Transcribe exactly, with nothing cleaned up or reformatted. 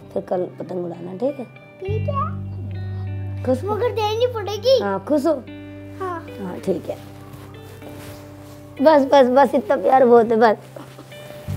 फिर कल पतंग उड़ाना, ठीक है? ठीक है। खुशबू कर देनी पड़ेगी। हाँ खुशबू। हाँ हाँ ठीक है। बस बस बस इतना प्यार बहुत है बस।